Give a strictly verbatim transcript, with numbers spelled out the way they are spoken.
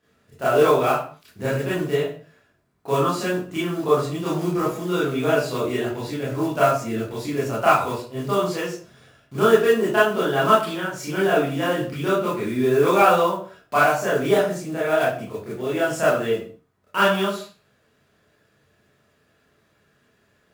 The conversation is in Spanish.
esta droga, de repente conocen, tienen un conocimiento muy profundo del universo y de las posibles rutas y de los posibles atajos. Entonces, no depende tanto en la máquina, sino en la habilidad del piloto que vive drogado para hacer viajes intergalácticos que podrían ser de años